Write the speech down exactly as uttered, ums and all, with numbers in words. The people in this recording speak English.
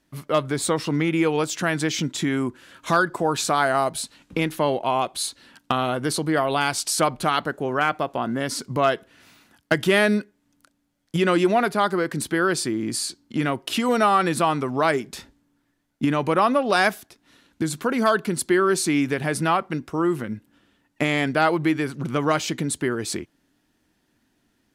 of the social media. Well, let's transition to hardcore psyops, info ops. Uh, this will be our last subtopic. We'll wrap up on this. But again, you know, you want to talk about conspiracies. You know, QAnon is on the right, you know, but on the left, there's a pretty hard conspiracy that has not been proven. And that would be the, the Russia conspiracy.